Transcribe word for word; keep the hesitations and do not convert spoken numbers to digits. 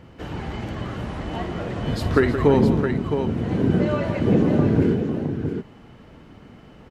It's pretty cool. It's pretty cool.